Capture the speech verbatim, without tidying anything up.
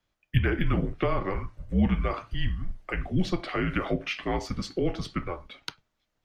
In Erinnerung daran wurde nach ihm ein großer Teil der Hauptstraße des Ortes benannt.